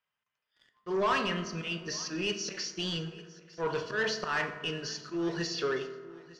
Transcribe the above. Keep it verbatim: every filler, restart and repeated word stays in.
The Lions made the Sweet Sixteen for the first time in school history.